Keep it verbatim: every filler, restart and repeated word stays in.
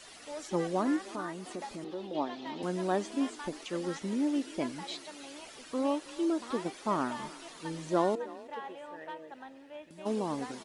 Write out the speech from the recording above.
So one fine September morning, when Leslie's picture was nearly finished, Earl came up to the farm, resolved to be silent no longer.